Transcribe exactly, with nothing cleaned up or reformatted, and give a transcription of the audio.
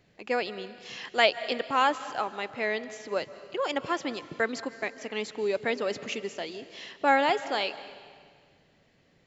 I get what you mean. Like in the past, uh, my parents would, you know, in the past when you primary school, pri- secondary school, your parents always push you to study. But I realized like